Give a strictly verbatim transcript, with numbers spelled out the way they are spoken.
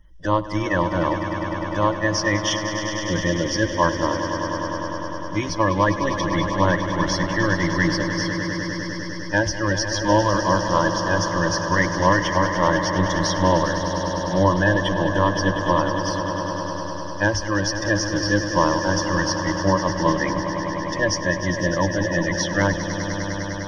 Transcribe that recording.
.dll.sh within the zip archive. These are likely to be flagged for security reasons. Asterisk smaller archives asterisk break large archives into smaller, more manageable .zip files. Asterisk test the zip file asterisk before uploading. Test that you can open and extract